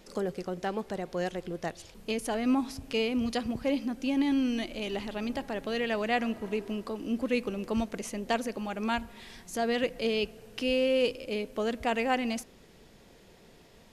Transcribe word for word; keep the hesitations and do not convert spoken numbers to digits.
con los que contamos para poder reclutarse. Eh, sabemos que muchas mujeres no tienen eh, las herramientas para poder elaborar un currículum, un currículum, cómo presentarse, cómo armar, saber eh, qué eh, poder cargar en eso.